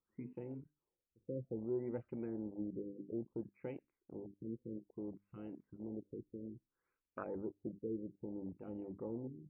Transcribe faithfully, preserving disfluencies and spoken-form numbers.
Hussein. First, I really recommend reading Awkward Traits, or something called Science of Meditation by Richard Davidson and Daniel Goleman.